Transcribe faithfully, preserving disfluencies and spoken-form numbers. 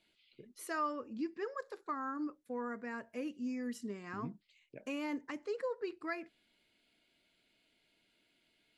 So you've been with the firm for about eight years now, mm-hmm. yeah. and I think it would be great